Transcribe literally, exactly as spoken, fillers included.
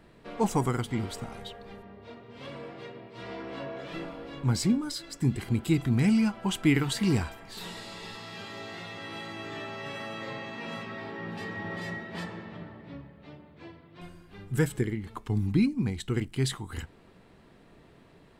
ο Θόδωρας Λιωστάς. Μαζί μας στην τεχνική επιμέλεια ο Σπύρος Ηλιάδης. Δεύτερη εκπομπή με ιστορικές ηχογραφίες.